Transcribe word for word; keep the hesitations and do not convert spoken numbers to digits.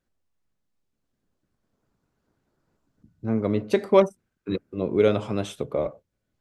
なんかめっちゃ詳しくて、その裏の話とか。